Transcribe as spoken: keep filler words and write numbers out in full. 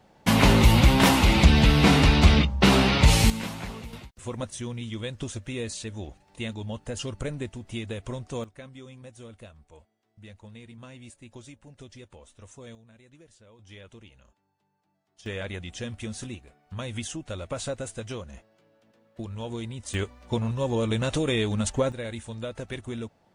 Formazioni Juventus P S V, Thiago Motta sorprende tutti ed è pronto al cambio in mezzo al campo. Bianconeri mai visti così. G apostrofo è un'aria diversa oggi a Torino. C'è aria di Champions League, mai vissuta la passata stagione. Un nuovo inizio, con un nuovo allenatore e una squadra rifondata per quello